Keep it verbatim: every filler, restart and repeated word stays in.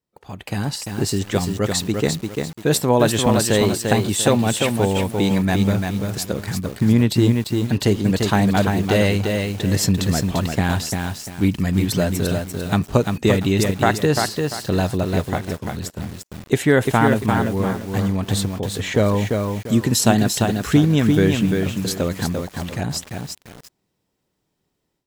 Podcast. This is John Brooks speaking. speaking. First of all, First I just want to say thank you so much for being a member of the Stoke Campbell community and taking the time out of your day to listen to my podcast, read my newsletter, and put the ideas to practice to level up your practical wisdom. If you're a fan of my work and you want to support the show, you can sign up to the premium version of the Stoke Campbell podcast.